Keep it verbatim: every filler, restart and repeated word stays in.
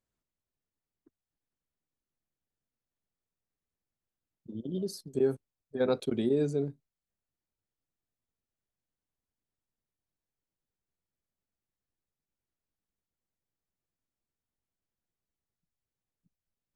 Isso, ver, ver a natureza, né?